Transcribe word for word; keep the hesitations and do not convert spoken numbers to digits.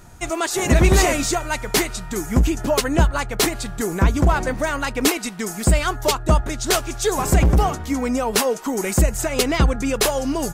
My shit, let me change up like a picture do. You keep pouring up like a picture do. Now you whopping brown like a midget do. You say I'm fucked up, bitch, look at you. I say fuck you and your whole crew. They said saying that would be a bold move.